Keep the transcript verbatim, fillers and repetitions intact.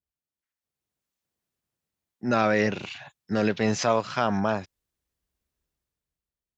A ver, no lo he pensado jamás.